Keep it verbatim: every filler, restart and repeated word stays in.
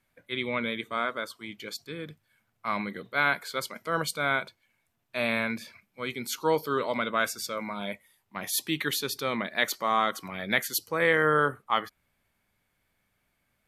eighty-one and eighty-five as we just did. Um, we go back, so that's my thermostat, and well, you can scroll through all my devices. So my my speaker system, my Xbox, my Nexus player, obviously.